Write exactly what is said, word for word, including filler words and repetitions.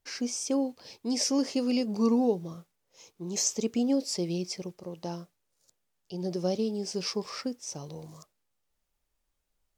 сел, не слыхивали грома, не встрепенется ветер у пруда, и на дворе не зашуршит солома.